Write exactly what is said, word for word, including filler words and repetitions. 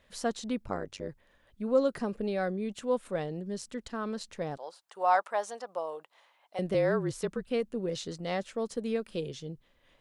such departure, you will accompany our mutual friend, Mister Thomas Traddles, to our present abode, and there reciprocate the wishes natural to the occasion,